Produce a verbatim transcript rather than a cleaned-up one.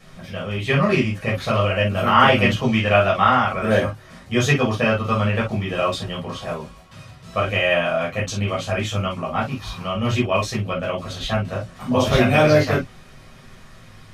Jo no li he dit que celebrarem demà i que ens convidarà demà. Jo sé que vostè de tota manera convidarà el senyor Porcel, perquè aquests aniversaris són emblemàtics. No és igual cinquanta-nou que seixanta. Amb la feinada que